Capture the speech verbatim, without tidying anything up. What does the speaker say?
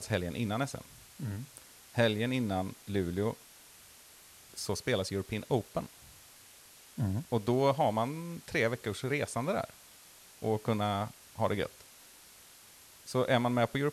helgen innan S M. Mm. Helgen innan Luleå så spelas European Open. Mm. Och då har man tre veckors resande där och kunna ha det gött. Så är man med på European